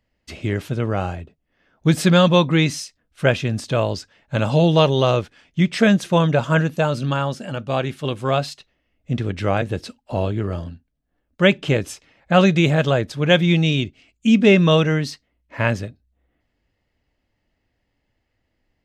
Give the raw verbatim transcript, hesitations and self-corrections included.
here for the ride. With some elbow grease, fresh installs, and a whole lot of love, you transformed one hundred thousand miles and a body full of rust into a drive that's all your own. Brake kits, L E D headlights, whatever you need, eBay Motors has it.